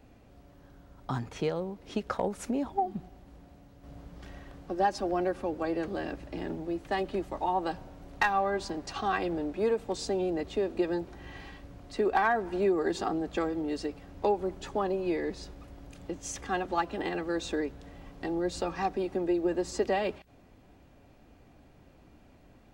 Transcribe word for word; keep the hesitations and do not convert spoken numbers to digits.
until he calls me home. Well, that's a wonderful way to live, and we thank you for all the hours and time and beautiful singing that you have given to our viewers on The Joy of Music over twenty years. It's kind of like an anniversary, and we're so happy you can be with us today.